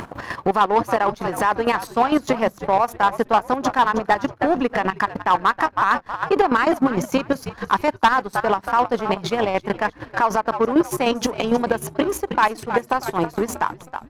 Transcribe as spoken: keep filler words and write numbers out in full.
O valor será utilizado em ações de resposta à situação de calamidade pública na capital Macapá e demais municípios afetados pela falta de energia elétrica causada por um incêndio em uma das principais subestações do estado.